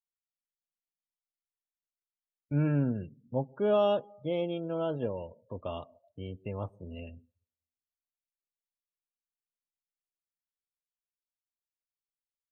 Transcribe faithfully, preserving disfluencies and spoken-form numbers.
うん。僕は芸人のラジオとか聞いてますね。